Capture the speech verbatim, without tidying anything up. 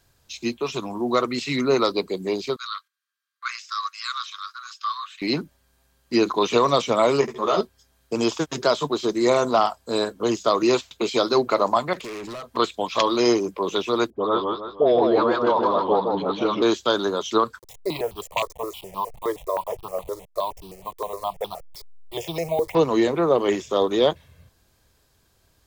inscritos en un lugar visible de las dependencias de la Registraduría Nacional del Estado Civil y del Consejo Nacional Electoral. En este caso, pues sería la eh, Registraduría Especial de Bucaramanga, que es la responsable del proceso electoral, obviamente bajo la coordinación de esta delegación. Y el despacho del señor Registrador Nacional del Estado Civil, doctor Hernán Peláez. Ese mismo ocho de noviembre, la Registraduría